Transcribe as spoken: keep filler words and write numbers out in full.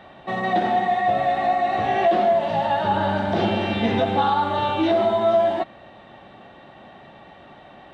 In the